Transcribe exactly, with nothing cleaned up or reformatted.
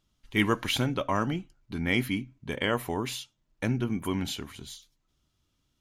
They represent the Army, the Navy, the Air Force, and the Women's Services.